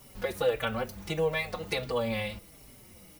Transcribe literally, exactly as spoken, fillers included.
ไปเสิร์ชกันว่าที่นู่นแม่งต้องเตรียมตัวยังไง